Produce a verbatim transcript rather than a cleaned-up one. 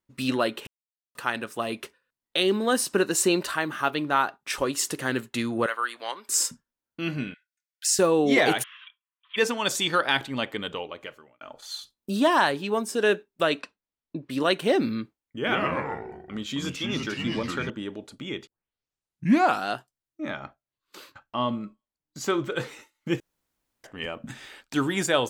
be like kind of like aimless, but at the same time having that choice to kind of do whatever he wants. Mm-hmm. So yeah, it's, he doesn't want to see her acting like an adult like everyone else. Yeah, he wants her to like be like him. Yeah, no. I mean, she's, I mean, a, teenager. she's a teenager. He wants her to be able to be a teenager. Yeah, yeah. Um. So the. me up. Derezel's